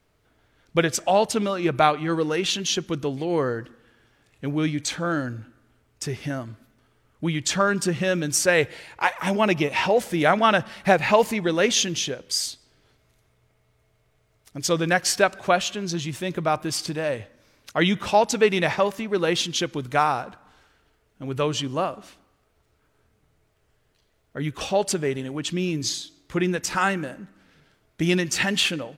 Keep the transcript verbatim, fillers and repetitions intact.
But it's ultimately about your relationship with the Lord, and will you turn to Him? Will you turn to Him and say, I, I want to get healthy. I want to have healthy relationships. And so the next step questions as you think about this today. Are you cultivating a healthy relationship with God and with those you love? Are you cultivating it, which means putting the time in, being intentional,